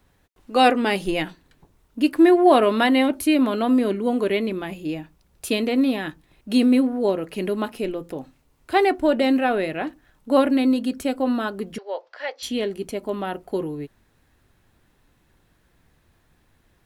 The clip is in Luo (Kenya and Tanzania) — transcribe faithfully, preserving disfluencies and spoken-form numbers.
Gor Mahia: Gik miwuoro mane otimo nomiyo oluongore ni Mahia, tiende niya, gimiwuoro kendo makelo tho. Kane pod en rawera, Gor ne nigi teko mag juok kaachiel gi teko mar koro weche.